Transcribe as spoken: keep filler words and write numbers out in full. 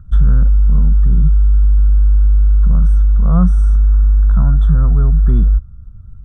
Counter will be plus plus. Counter will be